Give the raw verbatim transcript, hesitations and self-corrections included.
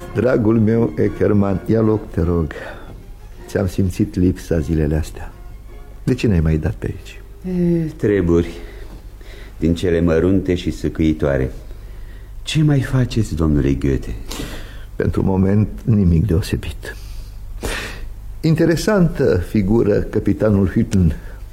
Dragul meu, Eckermann, ia loc, te rog. Ți-am simțit lipsa zilele astea. De ce n-ai mai dat pe aici? E, treburi din cele mărunte și săcâitoare. Ce mai faceți, domnule Goethe? Pentru moment nimic deosebit. Interesantă figură capitanul Hütten.